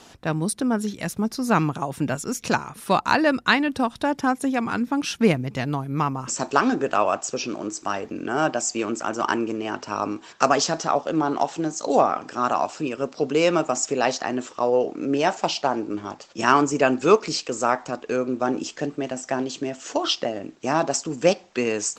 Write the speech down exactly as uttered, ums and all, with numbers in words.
Da musste man sich erstmal zusammenraufen, das ist klar. Vor allem eine Tochter tat sich am Anfang schwer mit der neuen Mama. Es hat lange gedauert zwischen uns beiden, ne, dass wir uns also angenähert haben. Aber ich hatte auch immer ein offenes Ohr, gerade auch für ihre Probleme, was vielleicht eine Frau mehr verstanden hat. Ja, und sie dann wirklich gesagt hat irgendwann, ich könnte mir das gar nicht mehr vorstellen, ja, dass du weg bist.